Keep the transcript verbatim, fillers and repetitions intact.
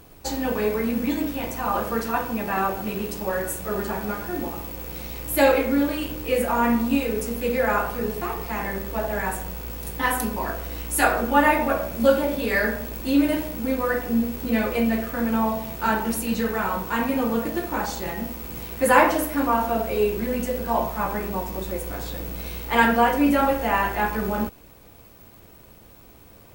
in a way where you really can't tell if we're talking about maybe torts or we're talking about criminal law. So it really is on you to figure out through the fact pattern what they're ask, asking for. So what I what, look at here, even if we weren't, you know, in the criminal um, procedure realm, I'm going to look at the question, because I've just come off of a really difficult property multiple choice question, and I'm glad to be done with that after one.